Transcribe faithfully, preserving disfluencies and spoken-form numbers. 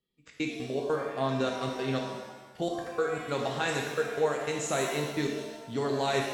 Speak more on the, on the, you know, pull the curtain, you know, behind the curtain, or insight into your life